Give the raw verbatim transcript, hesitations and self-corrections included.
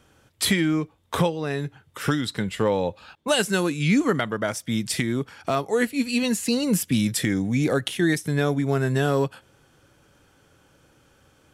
two colon cruise control. Let us know what you remember about Speed two, um, or if you've even seen Speed two. We are curious to know. We want to know.